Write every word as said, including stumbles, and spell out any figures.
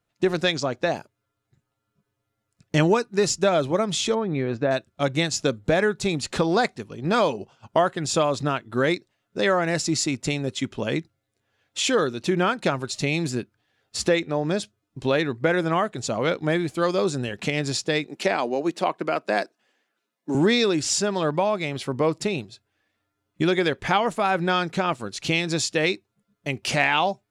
different things like that. And what this does, what I'm showing you is that against the better teams collectively, no, Arkansas is not great. They are an S E C team that you played. Sure, the two non-conference teams that State and Ole Miss played are better than Arkansas. Well, maybe throw those in there, Kansas State and Cal. Well, we talked about that. Really similar ball games for both teams. You look at their Power Five non-conference, Kansas State and Cal,